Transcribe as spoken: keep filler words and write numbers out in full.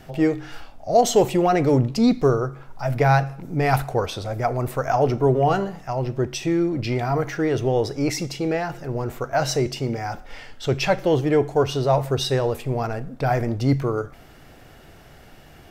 you. Also, if you want to go deeper, I've got math courses. I've got one for Algebra one, Algebra two, Geometry, as well as A C T Math, and one for S A T Math. So check those video courses out for sale if you want to dive in deeper.